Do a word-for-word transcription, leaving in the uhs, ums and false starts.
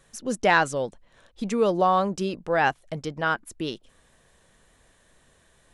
was dazzled. He drew a long, deep breath and did not speak.